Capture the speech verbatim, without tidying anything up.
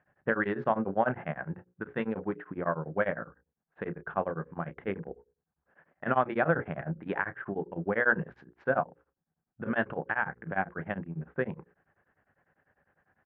There is, on the one hand, the thing of which we are aware, say the color of my table, and on the other hand, the actual awareness itself, the mental act of apprehending the thing.